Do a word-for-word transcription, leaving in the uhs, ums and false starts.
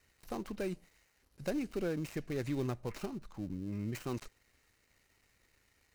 Mam tutaj pytanie, które mi się pojawiło na początku, myśląc